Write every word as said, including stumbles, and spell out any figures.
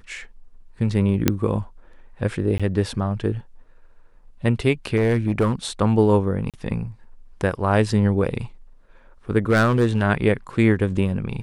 continued Ugo, after they had dismounted. "And take care you don't stumble over anything that lies in your way, for the ground is not yet cleared of the enemy.